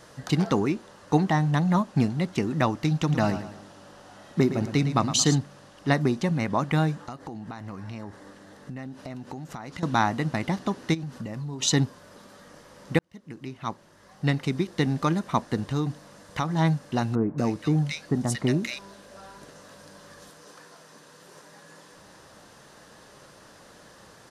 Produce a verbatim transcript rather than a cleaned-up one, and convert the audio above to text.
chín tuổi, cũng đang nắn nót những nét chữ đầu tiên trong đời. Bị bệnh tim bẩm sinh, lại bị cha mẹ bỏ rơi ở cùng bà nội nghèo, nên em cũng phải theo bà đến bãi rác Tóc Tiên để mưu sinh. Rất thích được đi học, nên khi biết tin có lớp học tình thương, Thảo Lan là người đầu tiên xin đăng ký.